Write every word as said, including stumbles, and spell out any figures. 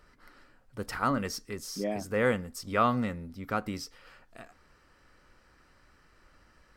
the talent is is, yeah. is there, and it's young, and you got these